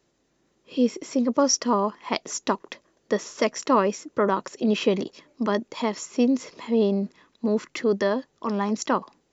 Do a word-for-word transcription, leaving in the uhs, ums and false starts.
his Singapore store had stocked the sex toys products initially but have since been moved to the online store